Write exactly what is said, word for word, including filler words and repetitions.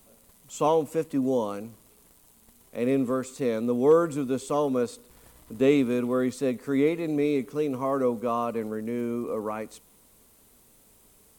Psalm fifty-one, and in verse ten, the words of the psalmist David, where he said, "Create in me a clean heart, O God, and renew a right spirit."